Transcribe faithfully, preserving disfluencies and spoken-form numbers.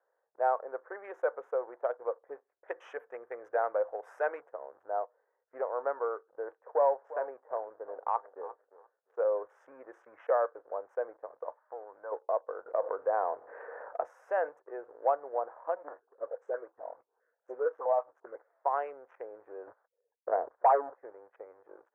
Now, in the previous episode, we talked about pitch, pitch shifting things down by whole semitones. Now, if you don't remember, there's twelve semitones in an octave. So C to C sharp is one semitone. It's a full note up or, up or down. A cent is one one hundredth of a semitone. So this allows us to make fine changes, uh, fine-tuning changes